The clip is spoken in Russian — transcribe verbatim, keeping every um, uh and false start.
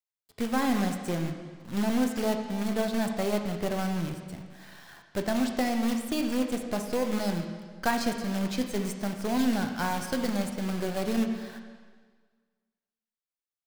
успеваемости, на мой взгляд, не должна стоять на первом месте, потому что не все дети способны качественно учиться дистанционно, а особенно если мы говорим